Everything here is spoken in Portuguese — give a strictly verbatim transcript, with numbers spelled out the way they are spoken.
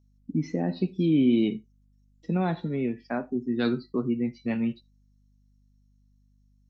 E você acha que. Você não acha meio chato esses jogos de corrida antigamente?